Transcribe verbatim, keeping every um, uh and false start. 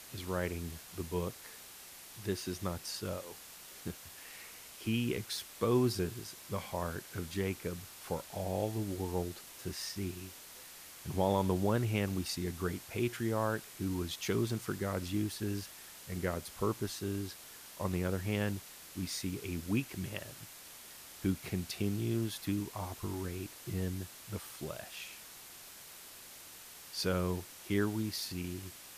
is writing the book, This Is Not So. He exposes the heart of Jacob for all the world to see. And while on the one hand we see a great patriarch who was chosen for God's uses and God's purposes, on the other hand, we see a weak man who continues to operate in the flesh. So here we see